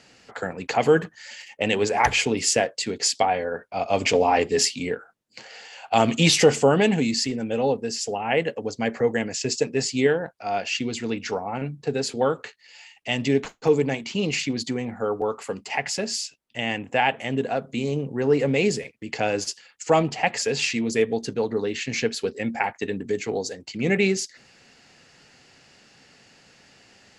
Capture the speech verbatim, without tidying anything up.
currently covered, and it was actually set to expire uh, of July this year. Um, Istra Furman, who you see in the middle of this slide, was my program assistant this year. Uh, she was really drawn to this work, and due to COVID nineteen, she was doing her work from Texas, and that ended up being really amazing because from Texas, she was able to build relationships with impacted individuals and communities.